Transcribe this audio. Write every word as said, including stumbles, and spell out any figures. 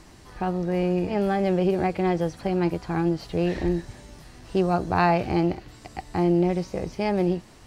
Probably in London, but he didn't recognize I was playing my guitar on the street, and he walked by and I noticed it was him, and he